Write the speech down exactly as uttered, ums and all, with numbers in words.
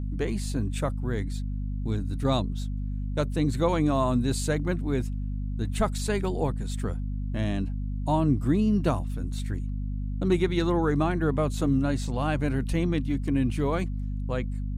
bass, and Chuck Riggs with the drums. Got things going on this segment with the Chuck Sagal Orchestra and On Green Dolphin Street. Let me give you a little reminder about some nice live entertainment you can enjoy, like